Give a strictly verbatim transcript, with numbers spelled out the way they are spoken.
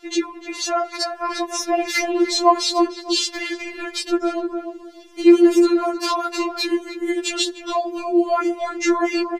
Even if they're not talking to you, you just don't know why you're dreaming.